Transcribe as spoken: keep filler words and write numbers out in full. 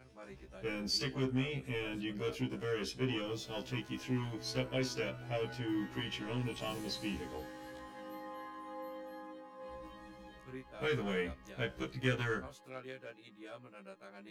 then stick with me and you go through the various videos. I'll take you through step by step how to create your own autonomous vehicle. By the way, I put together